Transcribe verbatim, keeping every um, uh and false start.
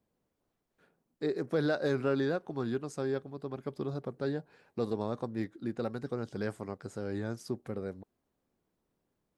Eh, pues la- en realidad, como yo no sabía cómo tomar capturas de pantalla, lo tomaba con mi, literalmente con el teléfono, que se veían súper de...